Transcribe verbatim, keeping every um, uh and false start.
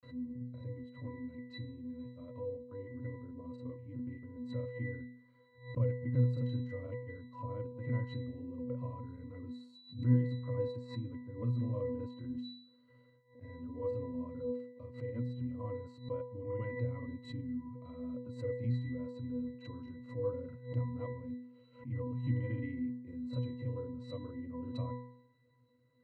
I think it was twenty nineteen, and I thought, oh great, we're gonna learn lots about heat abatement and stuff here. But it, because it's such a dry, arid climate, they can actually go a little bit hotter, and I was very surprised to see like there wasn't a lot of misters, and there wasn't a lot of, of fans, to be honest. But when we went down into uh, the southeast U S, into like Georgia and Florida, down that way, you know, the humidity is such a killer in the summer. You know, they're talking